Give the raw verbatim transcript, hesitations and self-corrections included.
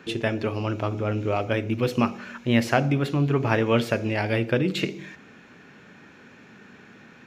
છે મિત્રો હવામાન વિભાગ દ્વારા મિત્રો આગાહી દિવસમાં અહીંયા સાત દિવસમાં મિત્રો ભારે વરસાદની આગાહી કરી છે।